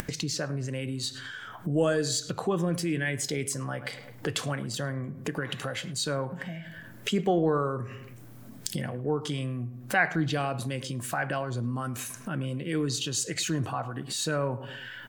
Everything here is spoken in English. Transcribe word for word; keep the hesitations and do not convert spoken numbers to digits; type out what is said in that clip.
sixties, seventies, and eighties was equivalent to the United States in like the twenties during the Great Depression. So okay. people were, you know, working factory jobs, making five dollars a month. I mean, it was just extreme poverty. So